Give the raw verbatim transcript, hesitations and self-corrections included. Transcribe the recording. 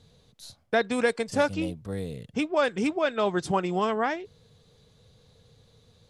That dude at Kentucky, bread. He wasn't. He wasn't over twenty-one, right?